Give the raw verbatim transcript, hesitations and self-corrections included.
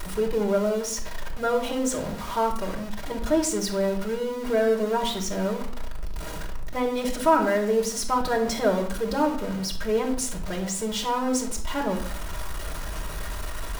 weeping willows, low hazel, hawthorn, and places where green grow the rushes o. Then, if the farmer leaves a spot untilled, the dog rose preempts the place and showers its petal.